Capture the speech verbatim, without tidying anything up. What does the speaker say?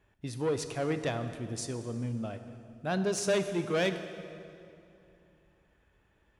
His voice carried down through the silver moonlight. "Land us safely, Greg."